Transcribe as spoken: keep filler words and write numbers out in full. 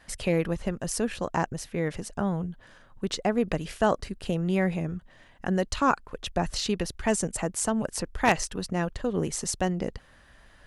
He carried with him a social atmosphere of his own, which everybody felt who came near him, and the talk which Bathsheba's presence had somewhat suppressed was now totally suspended.